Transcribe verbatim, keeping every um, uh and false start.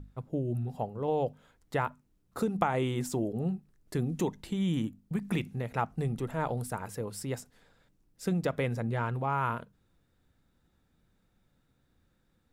อุณหภูมิของโลกจะขึ้นไปสูงถึงจุดที่วิกฤตนะครับ หนึ่งจุดห้า องศาเซลเซียสซึ่งจะเป็นสัญญาณว่า